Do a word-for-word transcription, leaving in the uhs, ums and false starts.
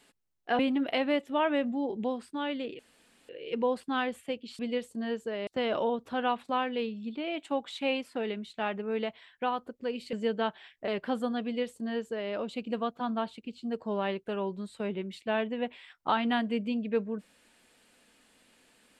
E, Benim evet var ve bu Bosna ile e, Bosna Hersek işte bilirsiniz, e, işte o taraflarla ilgili çok şey söylemişlerdi, böyle rahatlıkla işiniz ya da e, kazanabilirsiniz, e, o şekilde vatandaşlık için de kolaylıklar olduğunu söylemişlerdi ve aynen dediğin gibi burada